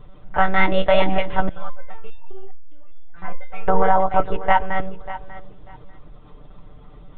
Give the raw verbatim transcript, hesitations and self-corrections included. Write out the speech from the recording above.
ก่อนหน้านี้ก็ยังเห็นทำตัวปกติใครจะไปรู้แล้วว่าเขาคิดแบบนั้น